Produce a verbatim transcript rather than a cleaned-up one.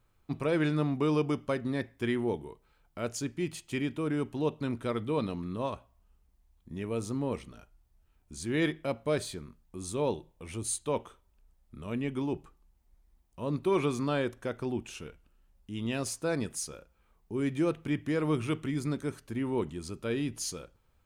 Правильным было бы поднять тревогу, оцепить территорию плотным кордоном, но невозможно. Зверь опасен, зол, жесток, но не глуп. Он тоже знает, как лучше, и не останется, уйдет при первых же признаках тревоги, затаится,